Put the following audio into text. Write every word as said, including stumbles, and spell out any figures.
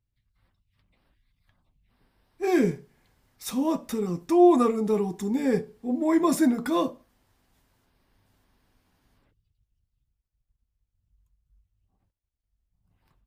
ええ、触ったらどうなるんだろうとね、思いませぬか？